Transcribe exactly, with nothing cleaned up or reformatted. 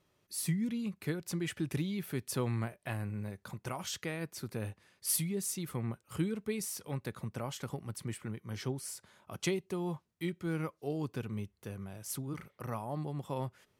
Säure gehört zum Beispiel rein, für zum einen Kontrast zu geben zu der Süße vom Kürbis. Und den Kontrast kommt man zum Beispiel mit einem Schuss Aceto über oder mit einem Surrahm, den man